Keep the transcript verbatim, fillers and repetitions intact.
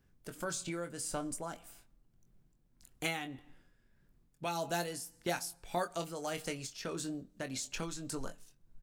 the first year of his son's life. And while that is, yes, part of the life that he's chosen, that he's chosen to live,